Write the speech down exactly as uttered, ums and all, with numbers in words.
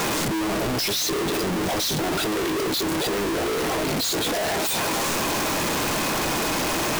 who are interested in possible careers in periodic stuff.